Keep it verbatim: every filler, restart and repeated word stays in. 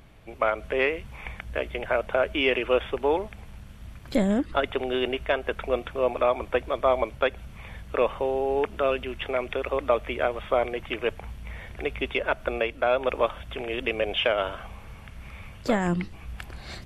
bàn tế tại chừng hào thơ irreversible ở trong người ní căn từ thôn thôn mà đó mình tích mà đó mình tích rồi hốt đo dù cho năm tới hốt đầu thì avasan này chỉ việc này cứ chỉ ắt này đó mà vào trong người dementia. Chà.